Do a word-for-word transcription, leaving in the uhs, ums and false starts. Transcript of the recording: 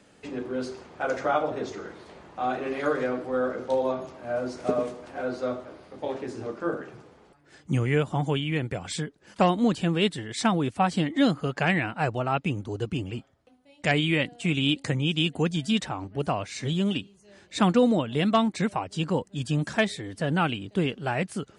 At risk had a travel history uh, in an area where Ebola has uh, has uh, Ebola cases have occurred. 纽约皇后医院表示，到目前为止尚未发现任何感染埃博拉病毒的病例。该医院距离肯尼迪国际机场不到十英里。上周末，联邦执法机构已经开始在那里对来自